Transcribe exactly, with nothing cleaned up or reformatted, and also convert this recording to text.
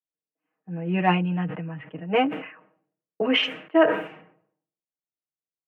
あの由来になってますけどね。おしちゃ